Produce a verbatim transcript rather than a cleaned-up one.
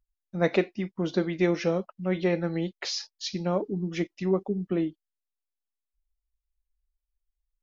En aquest tipus de videojoc no hi ha enemics sinó un objectiu a complir.